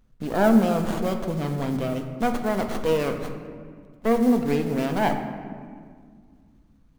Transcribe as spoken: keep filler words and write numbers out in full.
The old man said to him one day, "Let's run upstairs." Ferdinand agreed and ran up.